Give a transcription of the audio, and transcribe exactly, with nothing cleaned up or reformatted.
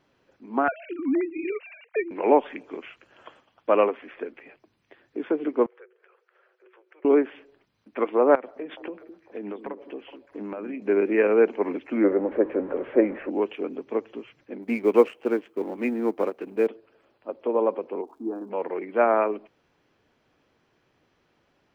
más medios tecnológicos para la asistencia. Ese es el concepto. El futuro es trasladar esto endoproctos. En Madrid debería haber, por el estudio que hemos hecho, entre seis u ocho endoproctos. En Vigo, dos, tres como mínimo, para atender a toda la patología hemorroidal,